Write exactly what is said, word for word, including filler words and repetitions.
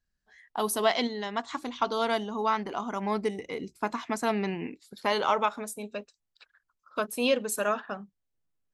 او سواء المتحف الحضارة اللي هو عند الاهرامات اللي اللي اتفتح مثلا من في خلال الاربع خمس سنين فاتوا. خطير بصراحة.